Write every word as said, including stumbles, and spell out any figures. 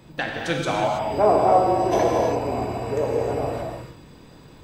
带着正着。